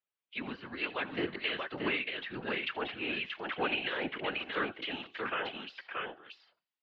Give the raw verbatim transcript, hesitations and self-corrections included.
He was re-elected as the Whig to the twenty-eighth, twenty-ninth, and thirteenth Congress.